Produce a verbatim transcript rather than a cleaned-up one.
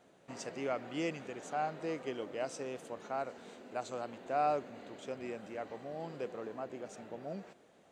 Iniciativa bien interesante que lo que hace es forjar lazos de amistad, construcción de identidad común, de problemáticas en común.